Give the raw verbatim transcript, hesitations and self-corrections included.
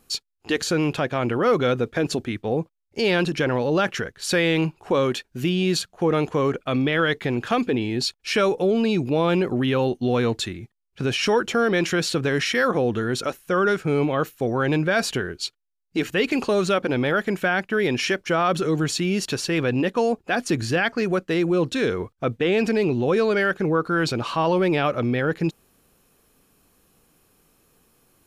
Dixon, Ticonderoga, the pencil people, and General Electric, saying, quote, these, quote-unquote, American companies show only one real loyalty, to the short-term interests of their shareholders, a third of whom are foreign investors. If they can close up an American factory and ship jobs overseas to save a nickel, that's exactly what they will do, abandoning loyal American workers and hollowing out American